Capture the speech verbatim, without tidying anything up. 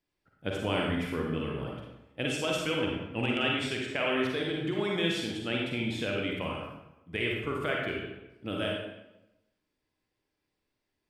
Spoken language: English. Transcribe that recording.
That's why I reach for a Miller Lite. And it's less filling, only ninety-six calories. They've been doing this since nineteen seventy-five. They have perfected it. You know, that